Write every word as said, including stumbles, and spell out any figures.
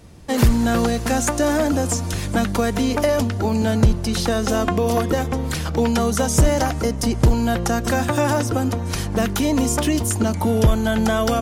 Naweka standards na kwa D M unanitisha za boda. Unauza sera eti unataka husband, lakini streets na kuona na